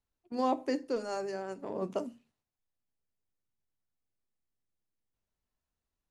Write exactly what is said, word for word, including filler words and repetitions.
Muhabbet döner yani oradan.